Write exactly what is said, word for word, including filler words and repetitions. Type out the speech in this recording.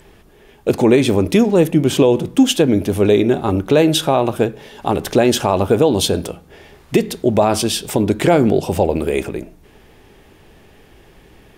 Het college van Tiel heeft nu besloten toestemming te verlenen aan, kleinschalige, aan het kleinschalige wellnesscenter. Dit op basis van de kruimelgevallenregeling.